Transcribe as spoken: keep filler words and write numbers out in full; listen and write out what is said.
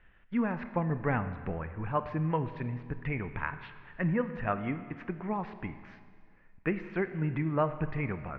You ask Farmer Brown's boy, who helps him most in his potato patch, and he'll tell you it's the grosbeaks. They certainly do love potato bugs.